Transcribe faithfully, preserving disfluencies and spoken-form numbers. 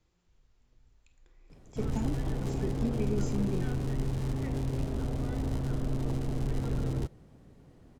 Титан с гибели Земли.